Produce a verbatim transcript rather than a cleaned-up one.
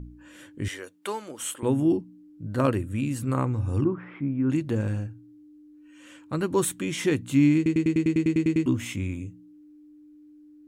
že tomu slovu dali význam hluší lidé, anebo spíše ti hluší.